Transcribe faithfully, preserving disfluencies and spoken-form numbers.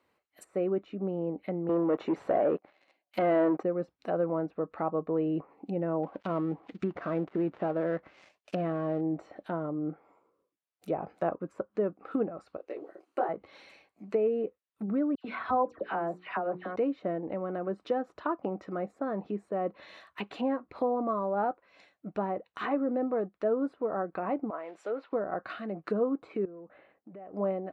say what you mean and mean what you say. And there was, the other ones were probably, you know, um, be kind to each other. And, um, yeah, that was the, who knows what they were, but they really helped us have a foundation. And when I was just talking to my son, he said, I can't pull them all up, but I remember those were our guidelines. Those were our kind of go-to, that when